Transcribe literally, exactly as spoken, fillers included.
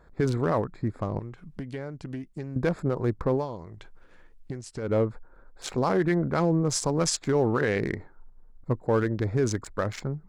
His route, he found, began to be indefinitely prolonged, instead of sliding down the celestial ray, according to his expression.